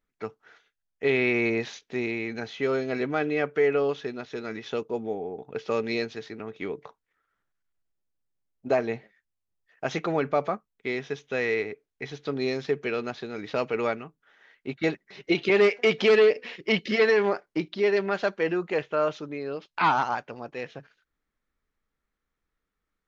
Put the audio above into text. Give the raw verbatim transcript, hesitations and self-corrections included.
Eh, Este nació en Alemania, pero se nacionalizó como estadounidense, si no me equivoco. Dale. Así como el Papa, que es este, es estadounidense, pero nacionalizado peruano. Y quiere, y quiere, y quiere, y quiere, ma- y quiere más a Perú que a Estados Unidos. Ah, tómate esa.